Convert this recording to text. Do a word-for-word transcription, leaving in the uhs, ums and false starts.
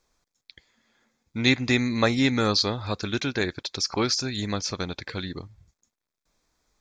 Neben dem Maillet Mörser hatte Little David das größte jemals verwendete Kaliber.